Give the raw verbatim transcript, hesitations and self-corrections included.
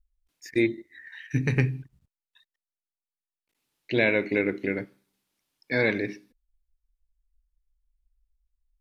Sí. Claro, claro, claro. Órale.